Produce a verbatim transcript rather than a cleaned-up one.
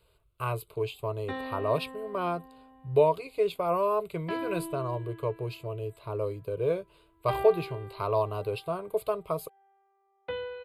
از پشتوانه طلاش می اومد. باقی کشورها هم که میدونستن آمریکا پشتوانه طلایی داره و خودشون طلا نداشتن، گفتن پس